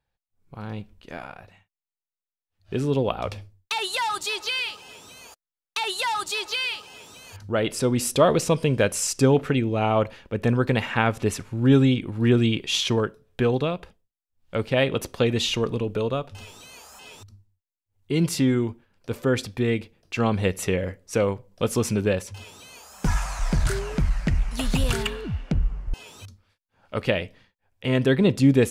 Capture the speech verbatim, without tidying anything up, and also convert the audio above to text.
My God. It's a little loud. Hey, yo, G G! Hey, yo, G G! Right, so we start with something that's still pretty loud, but then we're gonna have this really, really short buildup. Okay, let's play this short little buildup into the first big drum hits here. So let's listen to this. Yeah. Okay, and they're gonna do this